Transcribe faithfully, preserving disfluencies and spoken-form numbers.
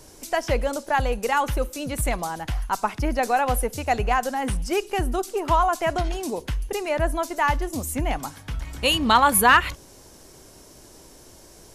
Está chegando para alegrar o seu fim de semana. A partir de agora você fica ligado nas dicas do que rola até domingo. Primeiras novidades no cinema. Em Malazarte,